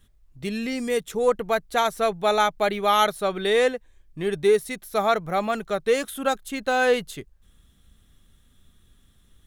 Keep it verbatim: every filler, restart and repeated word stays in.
दिल्लीमे छोट बच्चासभ बला परिवारसभ लेल निर्देशित शहर भ्रमण कतेक सुरक्षित अछि?